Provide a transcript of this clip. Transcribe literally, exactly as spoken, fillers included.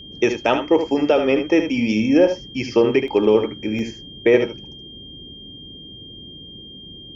están profundamente divididas y son de color gris verde.